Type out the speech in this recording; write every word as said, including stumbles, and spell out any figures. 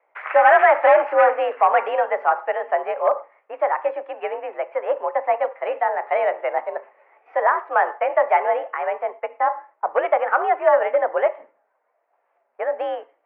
So one of my friends who was the former dean of this hospital, Sanjay O, he said, Rakesh, you keep giving these lectures, ek motorcycle kharid dalna, khade rakh dena. So last month, tenth of January, I went and picked up a bullet again. How many of you have ridden a bullet? You know, the